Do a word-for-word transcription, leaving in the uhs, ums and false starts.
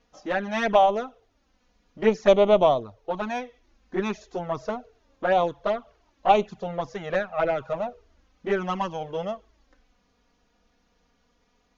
Yani neye bağlı? Bir sebebe bağlı. O da ne? Güneş tutulması veyahut da ay tutulması ile alakalı bir namaz olduğunu